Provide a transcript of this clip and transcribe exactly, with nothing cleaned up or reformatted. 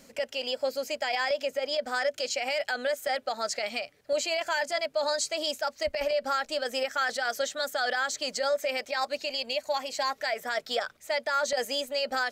शिरकत के लिए खुसूसी तैयारी के जरिए भारत के शहर अमृतसर पहुंच गए हैं। मुशीर खारजा ने पहुंचते ही सबसे पहले भारतीय वजीर खारजा सुषमा स्वराज की जल्द से एहतियाती के लिए नेक ख्वाहिशात का इजहार किया। सरताज अजीज ने भारत